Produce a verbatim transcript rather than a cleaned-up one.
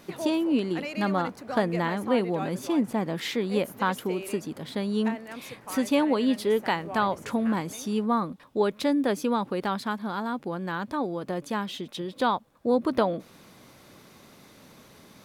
监狱里，那么很难为我们现在的事业发出自己的声音。此前我一直感到充满希望，我真的希望回到沙特阿拉伯拿到我的驾驶执照。我不懂